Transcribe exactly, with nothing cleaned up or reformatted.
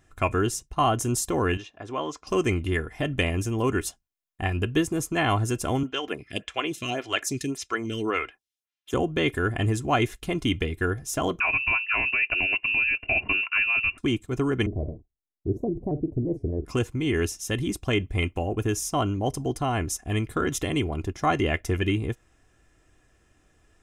covers, pods, and storage, as well as clothing gear, headbands, and loaders. And the business now has its own building at twenty-five Lexington Spring Mill Road. Joel Baker and his wife, Kenty Baker, celebrated this week with a ribbon cutting. Richland County Commissioner Cliff Mears said he's played paintball with his son multiple times and encouraged anyone to try the activity if